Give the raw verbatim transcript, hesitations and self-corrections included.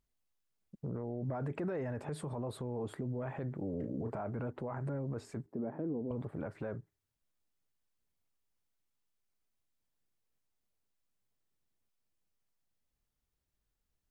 وبعد كده يعني تحسه خلاص هو اسلوب واحد و- وتعبيرات واحدة بس بتبقى حلوة برضه في الافلام.